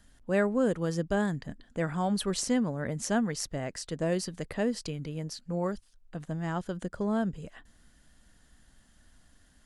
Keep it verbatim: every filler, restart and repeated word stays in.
Where wood was abundant, their homes were similar in some respects to those of the coast Indians north of the mouth of the Columbia.